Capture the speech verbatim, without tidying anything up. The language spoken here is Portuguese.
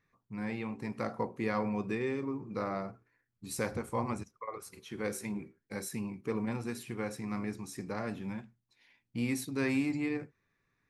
né? Iam tentar copiar o modelo da, de certa forma, as escolas que tivessem, assim, pelo menos estivessem na mesma cidade, né? E isso daí iria